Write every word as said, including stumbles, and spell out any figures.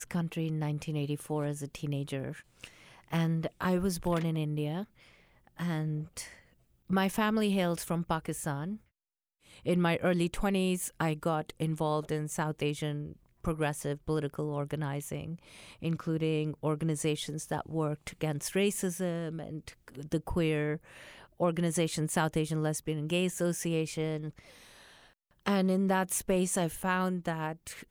country in nineteen eighty-four as a teenager. And I was born in India. And my family hails from Pakistan. In my early twenties, I got involved in South Asian progressive political organizing, including organizations that worked against racism and the queer organization, South Asian Lesbian and Gay Association. And in that space, I found that